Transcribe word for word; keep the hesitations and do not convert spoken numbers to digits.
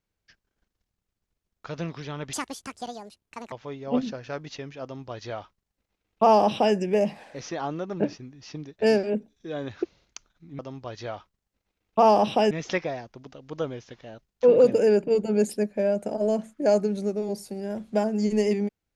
Kadının kucağına bir çarpmış, tak yere yığılmış. Kadın kafayı yavaş aşağı bir çevirmiş, adamın bacağı. Aa hadi be. E sen anladın mı şimdi? Şimdi Evet. yani adamın bacağı. Aa hadi. Meslek hayatı, bu da bu da meslek hayatı. O, Çok o da, evet, o da meslek hayatı. Allah yardımcıları olsun ya. Ben yine evimi